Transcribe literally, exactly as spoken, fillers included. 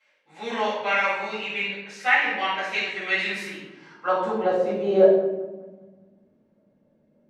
Vuro para vous ibin sali one state of emergency. Block two plus C B